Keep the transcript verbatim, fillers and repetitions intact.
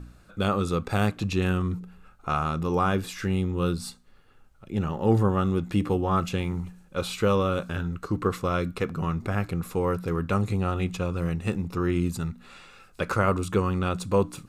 That was a packed gym. Uh, the live stream was, you know, overrun with people watching. Estrella and Cooper Flagg kept going back and forth. They were dunking on each other and hitting threes, and the crowd was going nuts. Both